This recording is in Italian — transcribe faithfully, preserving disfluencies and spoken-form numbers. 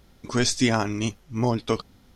In questi anni, molto